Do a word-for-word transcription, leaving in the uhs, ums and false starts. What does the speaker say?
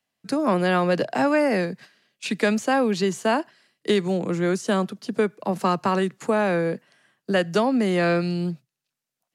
On est là en mode « Ah ouais, euh, je suis comme ça ou j'ai ça ». Et bon, je vais aussi un tout petit peu enfin, parler de poids euh, là-dedans, mais euh,